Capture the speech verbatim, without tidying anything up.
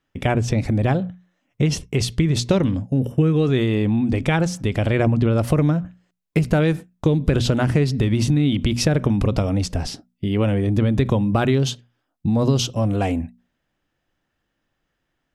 Cars en general, es Speedstorm, un juego de, de cars, de carrera multiplataforma, esta vez con personajes de Disney y Pixar como protagonistas. Y bueno, evidentemente con varios modos online.